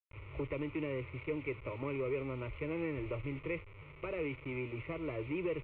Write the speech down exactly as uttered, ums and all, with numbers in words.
justamente una decisión que tomó el gobierno nacional en el dos mil tres para visibilizar la diversidad